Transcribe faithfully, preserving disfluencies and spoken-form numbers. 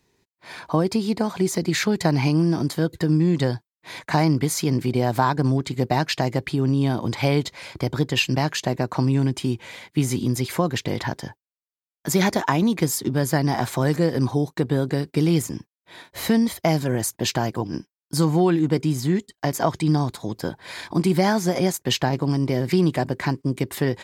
Heute jedoch ließ er die Schultern hängen und wirkte müde, kein bisschen wie der wagemutige Bergsteigerpionier und Held der britischen Bergsteiger-Community, wie sie ihn sich vorgestellt hatte. Sie hatte einiges über seine Erfolge im Hochgebirge gelesen. Fünf Everest-Besteigungen, sowohl über die Süd- als auch die Nordroute und diverse Erstbesteigungen der weniger bekannten Gipfel